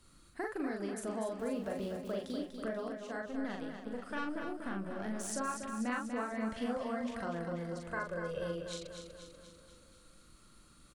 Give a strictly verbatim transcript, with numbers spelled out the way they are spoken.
Herkimer leads the whole breed by being flaky, brittle, sharp, and nutty, with a crown that will crumble and a soft, mouth-watering pale orange color when it is properly aged.